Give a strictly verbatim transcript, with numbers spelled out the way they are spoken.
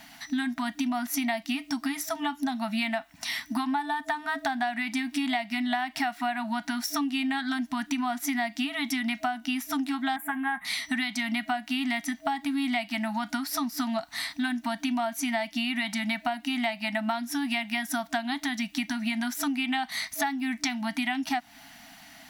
lun poti malsina ki tukui sunglap na goviena gomala tanga tanda radio ki lagen la khafara woto sungina lun poti malsina ki radio nepal ki sungyobla sanga radio nepal ki lechet patiwi lagen woto sungsung lun poti malsina ki radio nepal ki lagen mangsu gergen sop tanga tadi kito viendo sungina sangyur teng botirang khap